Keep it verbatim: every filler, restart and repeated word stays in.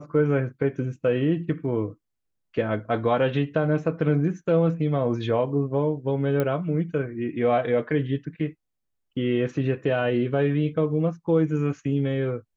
coisas a respeito disso aí, tipo, que a- agora a gente tá nessa transição, assim, mas os jogos vão, vão melhorar muito. E eu, eu acredito que, que esse G T A aí vai vir com algumas coisas, assim, meio.